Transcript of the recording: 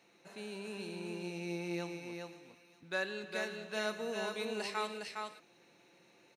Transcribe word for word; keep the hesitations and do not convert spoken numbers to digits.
بل كذبوا بالحق